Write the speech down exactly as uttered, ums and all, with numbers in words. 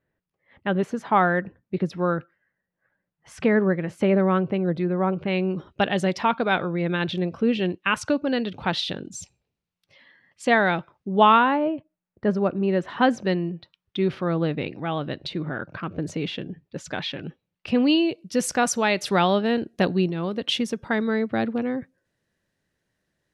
Now, this is hard because we're scared we're going to say the wrong thing or do the wrong thing. But as I talk about reimagined inclusion, ask open-ended questions. Sarah, why does what Mita's husband do for a living relevant to her compensation discussion? Can we discuss why it's relevant that we know that she's a primary breadwinner?